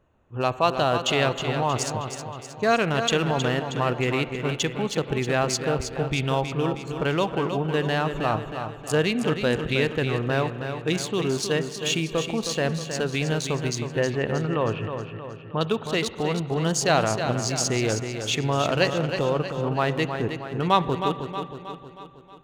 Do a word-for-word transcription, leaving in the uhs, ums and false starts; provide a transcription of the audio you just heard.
La fata aceea frumoasă. Chiar în acel moment, Marguerite începu să privească cu binoclul spre locul unde ne aflam. Zărindu-l pe prietenul meu, îi surâse și îi făcu semn să vină să o viziteze în loje. Mă duc să-i spun bună seara, îmi zise el, și mă reîntorc numai decât. Nu m-am putut